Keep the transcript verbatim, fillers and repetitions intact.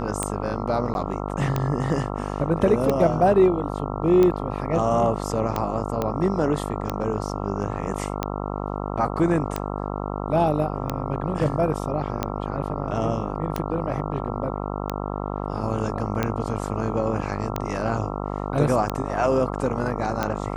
بس فاهم بعمل العبيط. طب انت ليك في الجمبري والسبيط والحاجات دي؟ اه بصراحة اه طبعا، مين مالوش في الجمبري والسبيط والحاجات دي؟ هتكون انت. لا لا انا مجنون جمبري الصراحة، يعني مش عارف انا آه. مين في الدنيا ما يحبش جمبري؟ اه ولا الجمبري البتر فراي بقى والحاجات دي، يا لهوي انت جوعتني قوي اكتر ما انا جعان على فكرة.